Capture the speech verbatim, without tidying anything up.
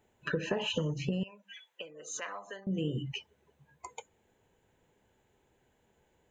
professional team in the Southern League.